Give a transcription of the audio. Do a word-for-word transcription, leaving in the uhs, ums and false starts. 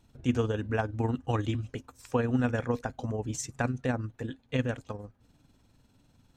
El partido del Blackburn Olympic fue una derrota como visitante ante el Everton.